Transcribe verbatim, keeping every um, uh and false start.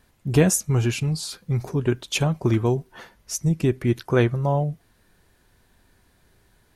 Guest musicians included Chuck Leavell, Sneaky Pete Clavinall.